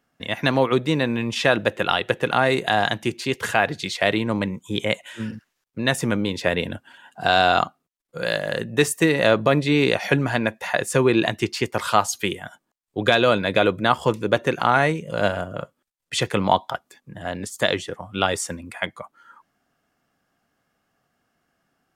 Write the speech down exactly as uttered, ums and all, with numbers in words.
يعني احنا موعودين ان نشال باتل اي باتل اي آه انتي تشيت خارجي شارينه من اي اي من الناس ممين شارينه آه ديستي بنجي حلمها ان تسوي الانتي تشيت الخاص فيها وقالوا لنا قالوا بناخذ باتل اي آه بشكل مؤقت نستأجره لايسننج حقه